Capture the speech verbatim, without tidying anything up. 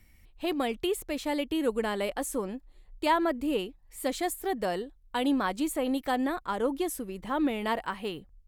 हे multi speciality रुग्णालय असून त्यामध्ये सशस्त्र दल आणि माजी सैनिकांना आरोग्य सुविधा मिळणार आहे.